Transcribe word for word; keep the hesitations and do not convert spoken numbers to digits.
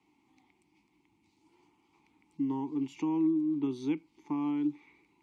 Now install the zip file